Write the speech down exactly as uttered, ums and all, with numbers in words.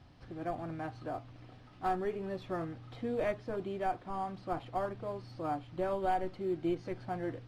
because I don't want to mess it up. I'm reading this from two X O D dot com slash articles slash Dell Latitude D six hundred